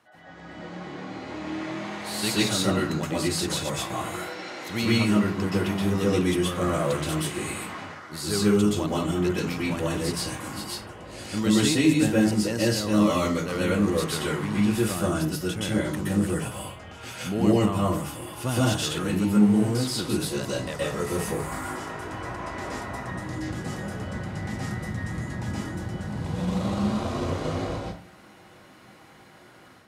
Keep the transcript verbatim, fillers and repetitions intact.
six hundred twenty-six horsepower, three hundred thirty-two millimeters per hour top speed, zero to one hundred three point eight seconds. The Mercedes-Benz S L R McLaren Roadster redefines the term convertible. More powerful, faster, and even more exclusive than ever before.